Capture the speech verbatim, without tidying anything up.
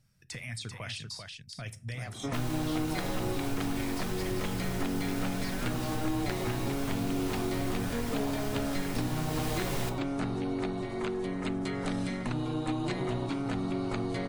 to answer to questions. Answer questions. Like they have hard answers.